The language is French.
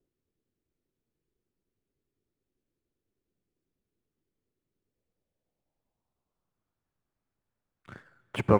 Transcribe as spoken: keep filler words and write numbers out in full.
Tu parles